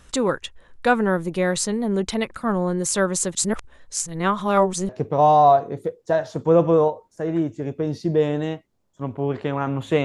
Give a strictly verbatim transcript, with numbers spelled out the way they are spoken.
Stewart, governor of the garrison and lieutenant colonel in the service of che però se poi dopo sai lì ci ripensi bene sono pure che non hanno senso.